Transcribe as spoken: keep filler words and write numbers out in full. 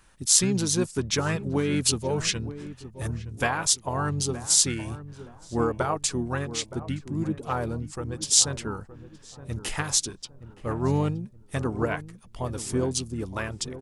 It seems as if the giant waves of ocean and vast arms of the sea were about to wrench the deep-rooted island from its center and cast it, a ruin and a wreck, upon the fields of the Atlantic.